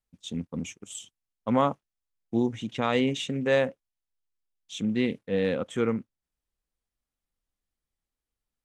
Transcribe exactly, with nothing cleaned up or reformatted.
için konuşuruz. Ama bu hikaye işinde şimdi e, atıyorum